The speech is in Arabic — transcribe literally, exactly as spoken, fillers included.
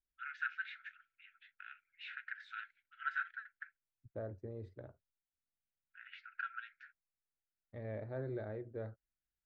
ما سألتكش مش أوروبية، مش مش فاكر السؤال. هو أنا سألتك. سألتنيش لا. ماشي، طب كمل أنت. آه، هل اللعيب ده